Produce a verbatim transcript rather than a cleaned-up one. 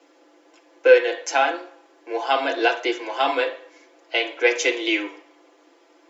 Bernard Tan, Muhammad Latif Mohamad, and Gretchen Liu.